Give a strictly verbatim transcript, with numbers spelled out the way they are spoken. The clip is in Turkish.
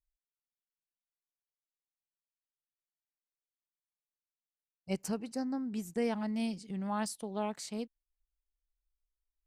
E tabii canım, bizde yani üniversite olarak şey